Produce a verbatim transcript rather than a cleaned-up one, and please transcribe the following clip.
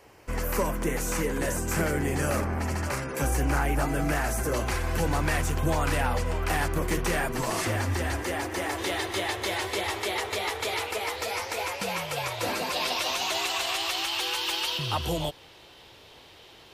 Fuck that shit, let's turn it up. Cause tonight I'm the master. Pull my magic wand out, abracadabra. I pull my